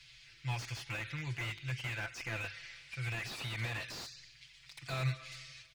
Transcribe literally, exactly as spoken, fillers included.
multiple split open we'll be looking at that together for the next few minutes. Um,